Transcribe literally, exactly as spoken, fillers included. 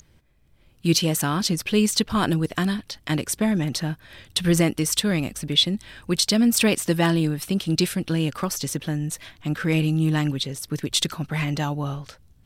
U T S Art is pleased to partner with Anat and Experimenta to present this touring exhibition, which demonstrates the value of thinking differently across disciplines and creating new languages with which to comprehend our world.